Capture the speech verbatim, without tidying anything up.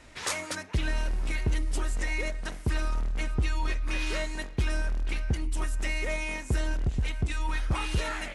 In the club, getting twisted, hit the floor. If you with me in the club, getting twisted, hands up. If you with me in the